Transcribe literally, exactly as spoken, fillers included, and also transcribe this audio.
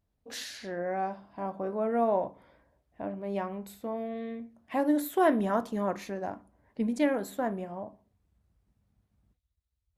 豉，还有回锅肉，还有什么洋葱，还有那个蒜苗挺好吃的，里面竟然有蒜苗。